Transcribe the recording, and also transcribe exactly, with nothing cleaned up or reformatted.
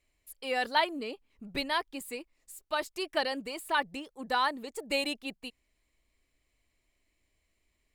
Airline ਨੇ ਬਿਨਾਂ ਕਿਸੇ ਸਪੱਸ਼ਟੀਕਰਨ ਦੇ ਸਾਡੀ ਉਡਾਣ ਵਿੱਚ ਦੇਰੀ ਕੀਤੀ।